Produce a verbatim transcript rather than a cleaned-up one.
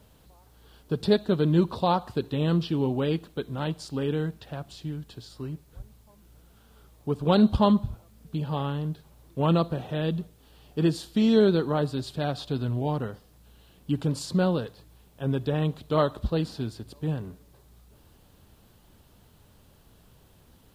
The tick of a new clock that damns you awake, but nights later taps you to sleep. With one pump behind, one up ahead, it is fear that rises faster than water. You can smell it and the dank, dark places it's been.